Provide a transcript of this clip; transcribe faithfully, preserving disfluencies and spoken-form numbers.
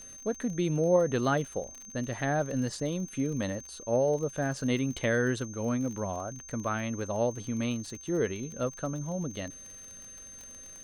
What could be more delightful than to have in the same few minutes all the fascinating terrors of going abroad, combined with all the humane security of coming home again?